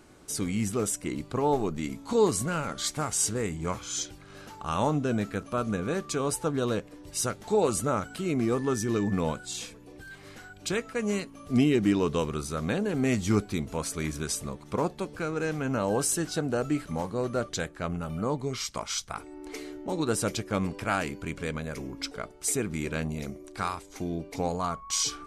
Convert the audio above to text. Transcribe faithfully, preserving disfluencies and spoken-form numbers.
su izlaske i provodi, ko zna šta sve još. A onda nekad padne veče ostavljale sa ko zna kim i odlazile u noć. Čekanje nije bilo dobro za mene, međutim, posle izvesnog protoka vremena osjećam da bih mogao da čekam na mnogo štošta. Mogu da sačekam kraj pripremanja ručka, serviranje, kafu, kolač,